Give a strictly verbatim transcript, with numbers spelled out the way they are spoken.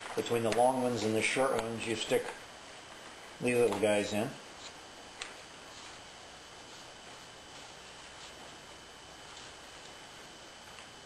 Between the long ones and the short ones, you stick these little guys in.